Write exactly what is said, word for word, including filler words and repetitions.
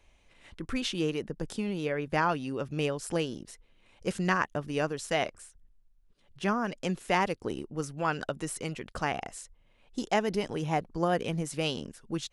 depreciated the pecuniary value of male slaves, if not of the other sex. John emphatically was one of this injured class. He evidently had blood in his veins, which